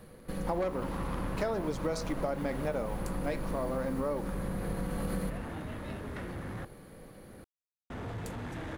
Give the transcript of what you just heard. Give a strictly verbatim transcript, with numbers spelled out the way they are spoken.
However, Kelly was rescued by Magneto, Nightcrawler, and Rogue.